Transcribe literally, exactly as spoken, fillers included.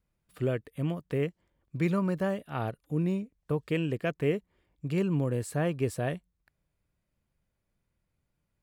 flat ᱮᱢᱚᱜ ᱛᱮ ᱵᱤᱞᱚᱢ ᱮᱫᱟᱭ ᱟᱨ ᱩᱱᱤ ᱴᱳᱠᱮᱱ ᱞᱮᱠᱟᱛᱮ ᱜᱮᱞ ᱢᱚᱲᱮ ᱥᱟᱭ ᱜᱮᱥᱟᱭ